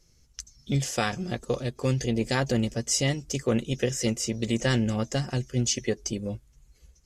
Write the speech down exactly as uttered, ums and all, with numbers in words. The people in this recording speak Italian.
Il farmaco è controindicato nei pazienti con ipersensibilità nota al principio attivo.